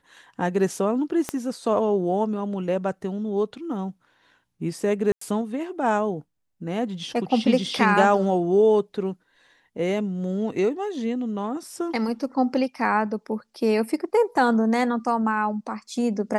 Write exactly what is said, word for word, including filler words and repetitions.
A agressão, ela não precisa só o homem ou a mulher bater um no outro, não. Isso é agressão verbal, né? De É discutir, de xingar um complicado. ao outro. É mu... Eu imagino, nossa. É muito complicado porque eu fico tentando, né, não tomar um partido para